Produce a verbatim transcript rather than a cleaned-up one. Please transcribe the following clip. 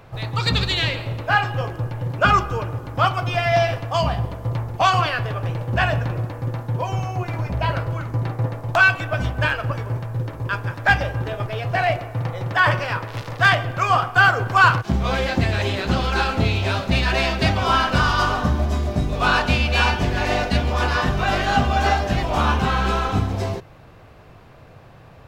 Toki toki tiedä. Naruttuoli. Naruttuoli. Mamma tiedä. Hoja. Hoja te pakai. Tänne tuli. Ui ui tänä ui. Pagi pagi tänä pagi pagi. Akka kake te pakai ja tere. En tähkeä. Tai ruo taru pa. Hoja te ria tora uni ja tina re te moana. Vadina tina re te moana. Hoja te moana.